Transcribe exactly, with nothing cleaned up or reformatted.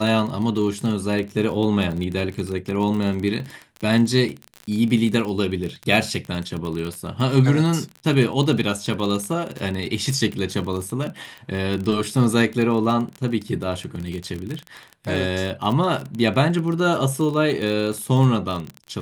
ama doğuştan özellikleri olmayan, liderlik özellikleri olmayan biri bence iyi bir lider olabilir. Gerçekten çabalıyorsa. Ha öbürünün Evet. tabii o da biraz çabalasa, yani eşit şekilde çabalasalar, e, doğuştan özellikleri olan tabii ki daha çok öne geçebilir. Evet. E, ama ya bence burada asıl olay e, sonradan